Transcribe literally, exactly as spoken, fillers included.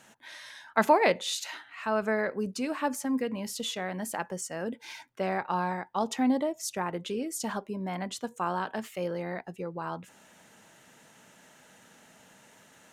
are foraged. However, we do have some good news to share in this episode. There are alternative strategies to help you manage the fallout of failure of your wild